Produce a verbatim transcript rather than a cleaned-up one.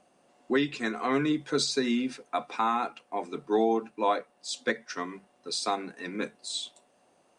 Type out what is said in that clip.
We can only perceive a part of the broad light spectrum the Sun emits.